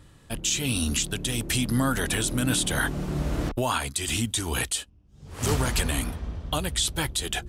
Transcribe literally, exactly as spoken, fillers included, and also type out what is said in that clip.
It changed the day Pete murdered his minister. Why did he do it? The Reckoning. Unexpected,